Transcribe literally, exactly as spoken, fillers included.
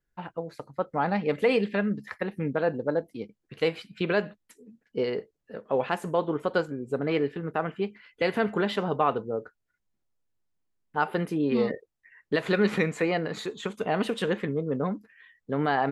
او ثقافات معينه، يعني بتلاقي الافلام بتختلف من بلد لبلد. يعني بتلاقي في في بلد، آه، او حسب برضه الفتره الزمنيه اللي الفيلم اتعمل فيها، تلاقي الافلام كلها شبه بعض بدرجه. عارفه انت، مم. الافلام الفرنسيه، أنا ش- شفت، انا ما شفتش غير فيلمين منهم، اللي هم